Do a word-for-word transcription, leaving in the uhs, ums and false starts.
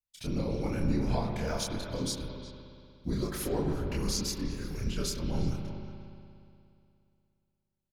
to know when a new Hawkcast is posted. We look forward to assisting you in just a moment.